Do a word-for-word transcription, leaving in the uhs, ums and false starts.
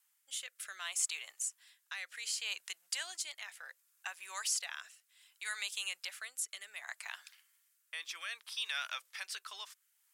for my students. I appreciate the diligent effort of your staff. You're making a difference in America. And Joanne Kina of Pensacola.